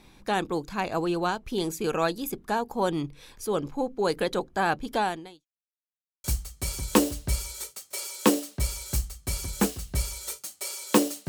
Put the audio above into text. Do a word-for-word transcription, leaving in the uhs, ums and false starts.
การปลูกถ่ายอวัยวะเพียงสี่ร้อยยี่สิบเก้าคนส่วนผู้ป่วยกระจกตาพิการใน